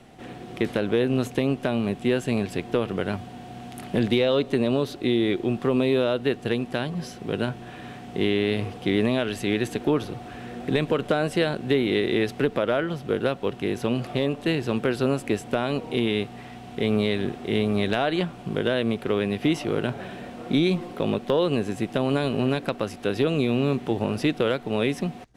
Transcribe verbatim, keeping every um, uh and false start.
que tal vez no estén tan metidas en el sector, ¿verdad? El día de hoy tenemos eh, un promedio de edad de treinta años, ¿verdad? Eh, que vienen a recibir este curso. La importancia de, eh, es prepararlos, ¿verdad? Porque son gente, son personas que están eh, en, el, en el área, ¿verdad? De microbeneficio, ¿verdad? Y como todos necesitan una, una capacitación y un empujoncito, ¿verdad? Como dicen.